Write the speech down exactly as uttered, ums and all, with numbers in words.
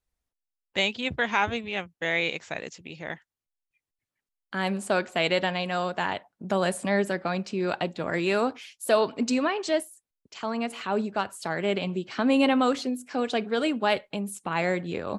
Thank you for having me. I'm very excited to be here. I'm so excited, and I know that the listeners are going to adore you. So do you mind just telling us how you got started in becoming an emotions coach? Like really what inspired you?